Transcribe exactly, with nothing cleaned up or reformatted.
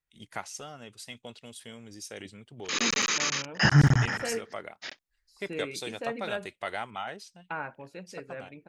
ir caçando, aí você encontra uns filmes e séries muito boas. Aham. E não precisa Série, pagar. Por quê? Porque a sei. pessoa E já tá série pagando, tem brasileira? que pagar mais, né? Ah, com certeza, é Sacanagem.